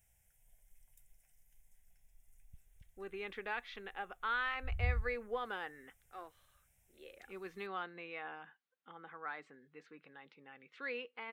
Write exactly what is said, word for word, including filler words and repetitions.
with the introduction of I'm Every Woman. Oh, yeah. It was new on the uh, on the horizon this week in nineteen ninety-three, and